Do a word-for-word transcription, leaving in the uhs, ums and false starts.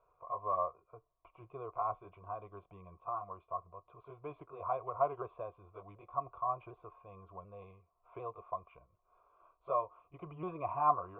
of a, a particular passage in Heidegger's Being and Time where he's talking about, so basically what Heidegger says is that we become conscious of things when they fail to function. So you could be using a hammer, you're